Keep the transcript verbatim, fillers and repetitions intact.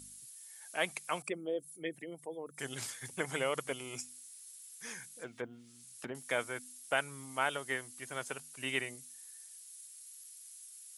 Anche, anche me, me deprime un poco porque el, el emulador del, el del Dreamcast es tan malo que empiezan a hacer flickering.